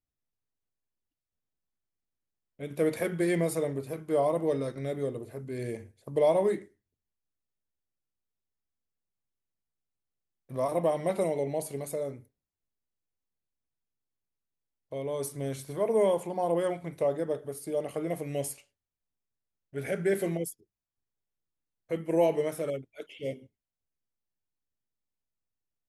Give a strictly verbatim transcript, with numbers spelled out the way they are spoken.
انت بتحب ايه مثلا؟ بتحب عربي ولا اجنبي ولا بتحب ايه؟ بتحب العربي؟ العربي عامه ولا المصري مثلا؟ خلاص ماشي، في برضه افلام عربيه ممكن تعجبك بس يعني خلينا في المصري. بتحب ايه في المصري؟ بتحب الرعب مثلا، اكشن؟